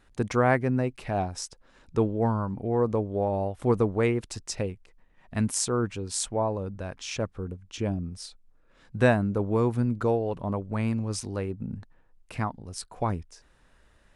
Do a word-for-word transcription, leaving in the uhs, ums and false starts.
the dragon they cast, the worm o'er the wall for the wave to take, and surges swallowed that shepherd of gems. Then the woven gold on a wain was laden, countless quite.